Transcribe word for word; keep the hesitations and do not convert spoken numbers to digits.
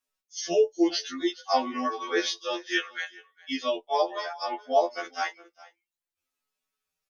Fou construït al nord-oest del terme i del poble al qual pertany.